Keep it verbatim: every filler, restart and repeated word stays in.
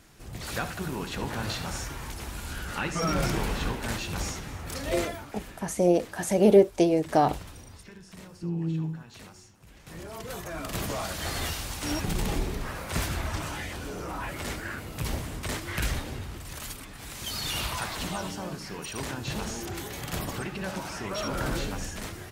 ラプトルを召喚します。アイスマスを召喚します。稼い稼げるっていうか。うん、サウルスを召喚します。トリケラトプスを召喚します。